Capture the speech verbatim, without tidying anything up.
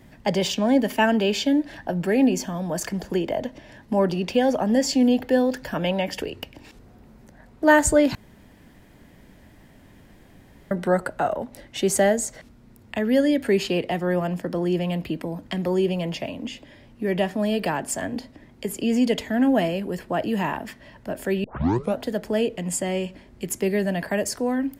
Additionally, the foundation of Brandy's home was completed. More details on this unique build coming next week. Lastly, Brooke O. She says, I really appreciate everyone for believing in people and believing in change. You are definitely a godsend. It's easy to turn away with what you have, but for you to go up to the plate and say, it's bigger than a credit score,